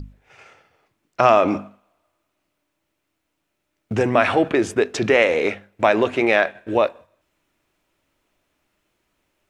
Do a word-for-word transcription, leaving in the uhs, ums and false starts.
um, then my hope is that today, by looking at what